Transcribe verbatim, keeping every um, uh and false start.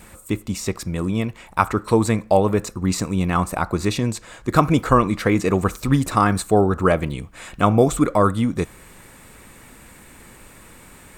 fifty-six million dollars. After closing all of its recently announced acquisitions, the company currently trades at over three times forward revenue. Now, most would argue that